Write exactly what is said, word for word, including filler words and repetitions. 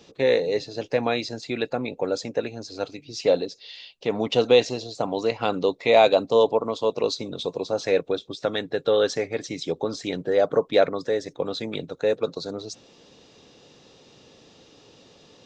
Que ese es el tema ahí sensible también con las inteligencias artificiales, que muchas veces estamos dejando que hagan todo por nosotros sin nosotros hacer pues justamente todo ese ejercicio consciente de apropiarnos de ese conocimiento que de pronto se nos está